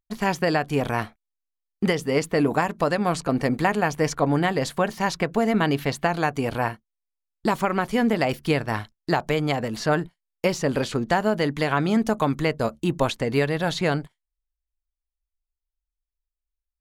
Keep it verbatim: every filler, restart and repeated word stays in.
Fuerzas de la Tierra. Desde este lugar podemos contemplar las descomunales fuerzas que puede manifestar la Tierra. La formación de la izquierda, la Peña del Sol, es el resultado del plegamiento completo y posterior erosión